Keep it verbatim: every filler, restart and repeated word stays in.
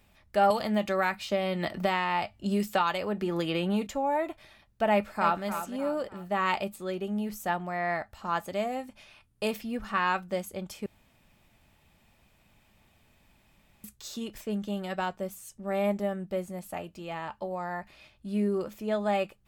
go in the direction that you thought it would be leading you toward. But I promise, I promise you that it's leading you somewhere positive if you have this intuition. Keep thinking about this random business idea, or you feel like